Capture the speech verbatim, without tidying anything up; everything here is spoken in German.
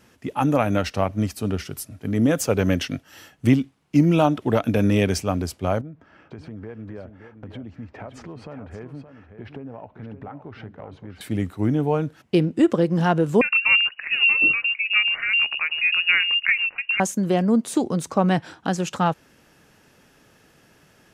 die Anrainerstaaten nicht zu unterstützen. Denn die Mehrzahl der Menschen will im Land oder in der Nähe des Landes bleiben. Deswegen werden wir natürlich nicht herzlos sein und helfen. Wir stellen aber auch keinen Blankoscheck aus, wie es viele Grüne wollen. Im Übrigen habe Wunsch, wer nun zu uns komme, also Straf.